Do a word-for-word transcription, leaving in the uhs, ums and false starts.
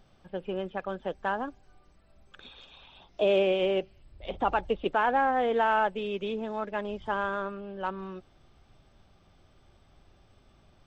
residencia concertada. Eh, está participada, la dirigen, organizan la